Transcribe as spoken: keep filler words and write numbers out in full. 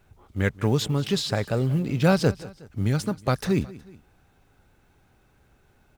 میٹروہس منٛز چھ سائیکلن ہنٛد اجازت۔ مےٚ ٲس نہٕ پتہٕے۔